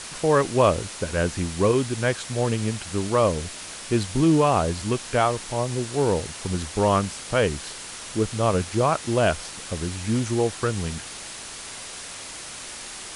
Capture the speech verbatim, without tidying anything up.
For it was that as he rode the next morning into the Row, his blue eyes looked out upon the world from his bronzed face, with not a jot less of his usual friendliness.